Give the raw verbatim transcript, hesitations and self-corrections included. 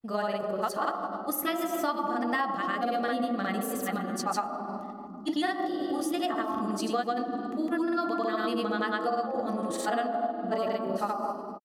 गरेको छ उसलाई सबभन्दा भाग्यमानी मानिस मानिन्छ, किनकि उसले आफ्नो जीवन पूर्ण बनाउने मार्गको अनुसरण गरेको छ।